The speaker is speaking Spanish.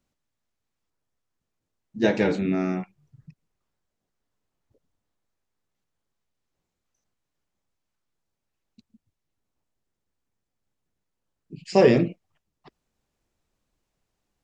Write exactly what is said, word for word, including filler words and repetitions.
Ya, claro, es una... Está bien.